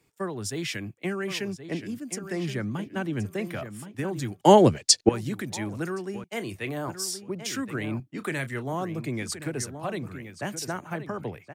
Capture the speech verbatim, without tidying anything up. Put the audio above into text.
fertilization, aeration, fertilization, and even some things you might not even think of. They'll do all of it, while you can do literally anything else. With TruGreen, you can have your lawn looking as good as a putting green. That's not hyperbole.